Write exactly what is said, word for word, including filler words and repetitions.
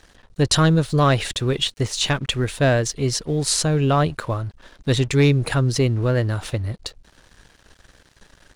The time of life to which this chapter refers is all so like one that a dream comes in well enough in it.